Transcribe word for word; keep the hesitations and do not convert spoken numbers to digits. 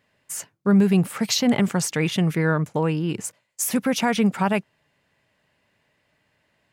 removing friction and frustration for your employees, supercharging product